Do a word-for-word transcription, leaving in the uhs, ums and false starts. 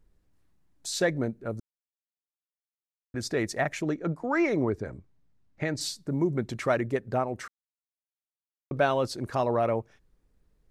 segment of the United States actually agreeing with him. Hence the movement to try to get Donald Trump ballots in Colorado